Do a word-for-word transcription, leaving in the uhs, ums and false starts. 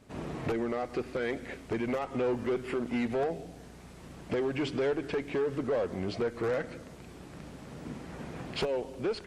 They were not to think. They did not know good from evil. They were just there to take care of the garden. Is that correct? So this